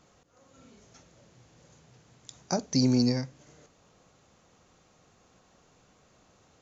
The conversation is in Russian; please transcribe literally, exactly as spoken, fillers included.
а ты меня